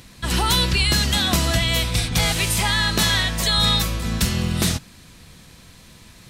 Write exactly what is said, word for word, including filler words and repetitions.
I hope you know that every time I don't.